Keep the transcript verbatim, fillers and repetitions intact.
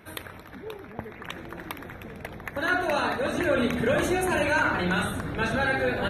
この後はよじより黒石寄されがあります。今しばらく